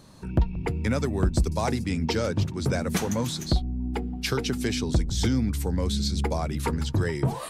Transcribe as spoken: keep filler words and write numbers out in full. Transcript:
In other words, the body being judged was that of Formosus. Church officials exhumed Formosus's body from his grave